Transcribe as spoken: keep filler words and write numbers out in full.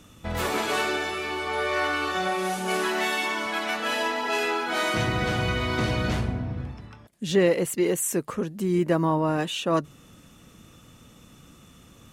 ژ اس بی اس کردی دماوە شاد